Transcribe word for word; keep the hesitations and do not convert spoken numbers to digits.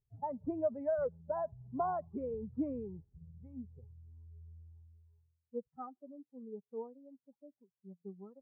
and King of the earth. That's my King, King Jesus. With confidence in the authority and sufficiency of the Word of